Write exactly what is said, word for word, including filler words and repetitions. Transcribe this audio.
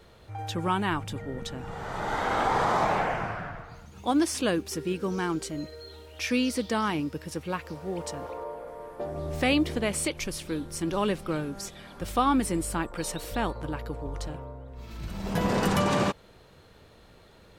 to run out of water. On the slopes of Eagle Mountain, trees are dying because of lack of water. Famed for their citrus fruits and olive groves, the farmers in Cyprus have felt the lack of water.